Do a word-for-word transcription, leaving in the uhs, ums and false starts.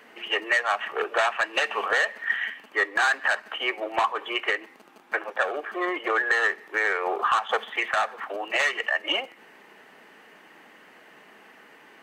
jennegaaf gaafannee turre jennaan tartiibuma hojiiteen kan ta'uuf ijoollee haasofsiisaaf fuunee jedhanii